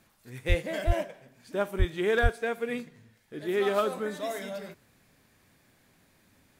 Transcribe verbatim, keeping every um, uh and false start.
Stephanie, did you hear that, Stephanie? Did you hear your husband? Sorry,